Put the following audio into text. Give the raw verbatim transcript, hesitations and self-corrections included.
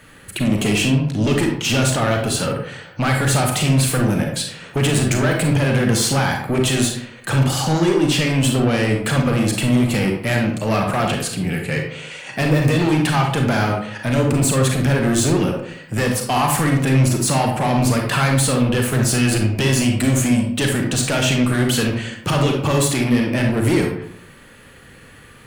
communication, look at just our episode. Microsoft Teams for Linux, which is a direct competitor to Slack, which has completely changed the way companies communicate and a lot of projects communicate. And then, then we talked about an open source competitor, Zulip, that's offering things that solve problems like time zone differences and busy, goofy, different discussion groups and public posting and, and review.